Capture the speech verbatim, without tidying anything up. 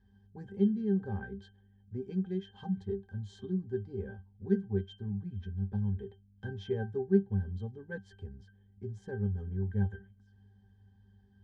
With Indian guides, the English hunted and slew the deer with which the region abounded, and shared the wigwams of the redskins in ceremonial gatherings.